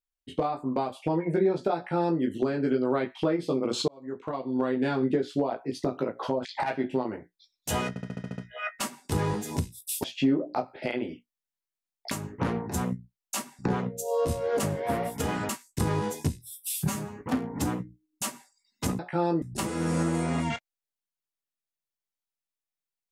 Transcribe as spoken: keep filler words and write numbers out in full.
Bob from Bob's Plumbing Videos dot com. You've landed in the right place. I'm going to solve your problem right now, and guess what? It's not going to cost Happy Plumbing. Cost you a penny.